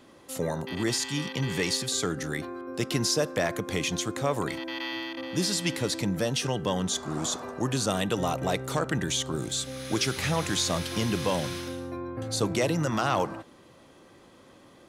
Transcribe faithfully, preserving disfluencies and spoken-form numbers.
perform risky, invasive surgery that can set back a patient's recovery. This is because conventional bone screws were designed a lot like carpenter screws, which are countersunk into bone. So getting them out